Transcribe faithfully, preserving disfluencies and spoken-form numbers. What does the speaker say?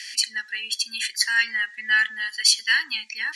провести неофициальное пленарное заседание для